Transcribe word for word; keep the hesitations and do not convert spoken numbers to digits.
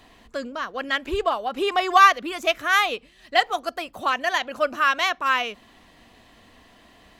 ตึงป่ะวันนั้นพี่บอกว่าพี่ไม่ว่าแต่พี่จะเช็คให้และปกติขวัญนั่นแหละเป็นคนพาแม่ไป